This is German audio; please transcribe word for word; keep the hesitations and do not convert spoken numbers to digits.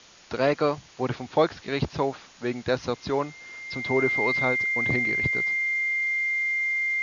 Träger wurde vom Volksgerichtshof wegen Desertion zum Tode verurteilt und hingerichtet.